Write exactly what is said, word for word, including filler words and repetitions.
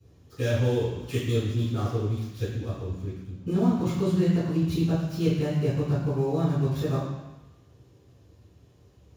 včetně různých názorových střetů a konfliktů. No a poškozuje takový případ T I E pět jako takovou, anebo třeba